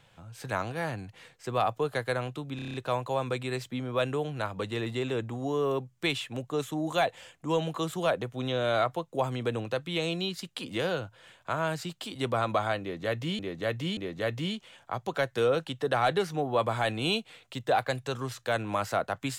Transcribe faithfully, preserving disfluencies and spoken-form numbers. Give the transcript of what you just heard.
Senang kan? Sebab apa, kadang-kadang tu bila kawan-kawan bagi resipi mi Bandung, nah berjela-jela dua page muka surat, dua muka surat dia punya apa kuah mi Bandung. Tapi yang ini sikit je. Ah ha, sikit je bahan-bahan dia. Jadi dia jadi dia jadi apa kata kita dah ada semua bahan ni, kita akan teruskan masak. Tapi